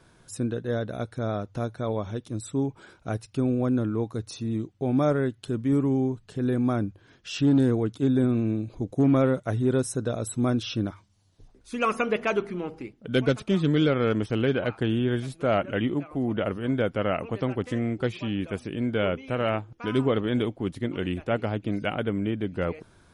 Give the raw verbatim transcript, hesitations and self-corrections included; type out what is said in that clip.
hamsin da ɗaya da aka takawa haƙƙinsu a cikin wannan lokaci. Omar Kabiru Keleman shine wakilin hukumar a hirarsa da Asman Shina. Daga cikin shimillar misalai da aka yi rajista ɗari uku da arba'in da tara kwatankwacin kashi tasa'in da tara da ɗigo arba'in da uku cikin ɗari taka hakkin ɗan adam ne daga